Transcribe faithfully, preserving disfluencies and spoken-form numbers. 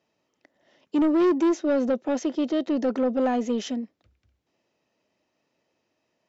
In a way, this was the prosecutor to the globalization.